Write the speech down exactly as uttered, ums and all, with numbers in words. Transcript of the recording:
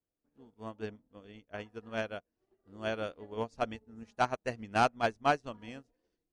ainda não era, não era, o orçamento não estava terminado, mas mais ou menos